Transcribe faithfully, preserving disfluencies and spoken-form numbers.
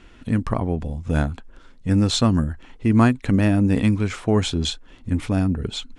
improbable that, in the summer, he might command the English forces in Flanders.